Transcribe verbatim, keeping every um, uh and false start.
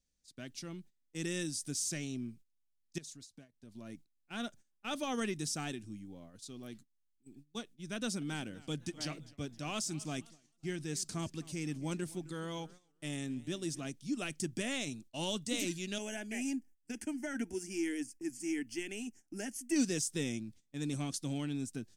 spectrum, it is the same disrespect of like, I don't, I've already decided who you are. So like, what, that doesn't matter. But, right. but Dawson's like, you're this complicated, wonderful girl. And Billy's like, you like to bang all day. You know what I mean? The convertible's here is, is here, Jenny. Let's do this thing. And then he honks the horn and it's the